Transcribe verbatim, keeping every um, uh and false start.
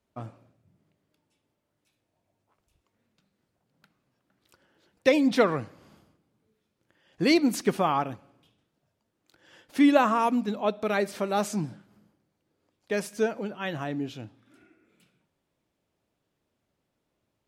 Danger, Lebensgefahr. Viele haben den Ort bereits verlassen, Gäste und Einheimische.